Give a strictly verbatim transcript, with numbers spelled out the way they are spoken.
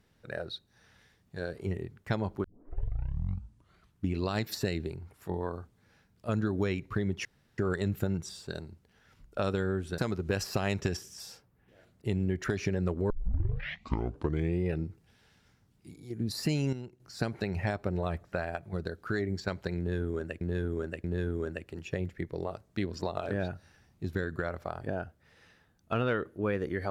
that has uh, come up with be life-saving for underweight, premature infants and others. Some of the best scientists in nutrition in the world company, and you know, seeing something happen like that, where they're creating something new and they knew and they knew and they can change people people's lives, yeah. is very gratifying. Yeah. Another way that you're helping